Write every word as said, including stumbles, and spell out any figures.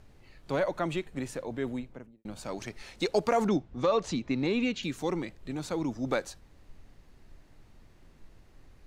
To je okamžik, kdy se objevují první dinosauři. Ti opravdu velcí, ty největší formy dinosaurů vůbec,